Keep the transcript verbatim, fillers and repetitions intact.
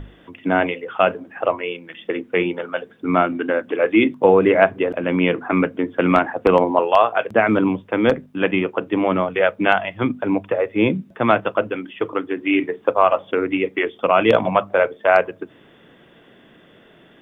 امتناني لخادم الحرمين الشريفين الملك سلمان بن عبد العزيز وولي عهده الأمير محمد بن سلمان حفظهم الله على الدعم المستمر الذي يقدمونه لأبنائهم المبتعثين، كما تقدم بالشكر الجزيل للسفارة السعودية في أستراليا ممثلة بسعادة